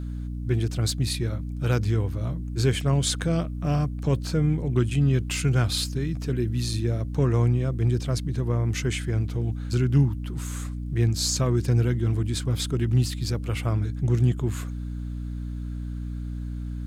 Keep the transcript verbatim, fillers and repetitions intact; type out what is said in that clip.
będzie transmisja radiowa ze Śląska, a potem o godzinie trzynastej telewizja Polonia będzie transmitowała mszę świętą z Rydultów. Więc cały ten region wodzisławsko-rybnicki zapraszamy górników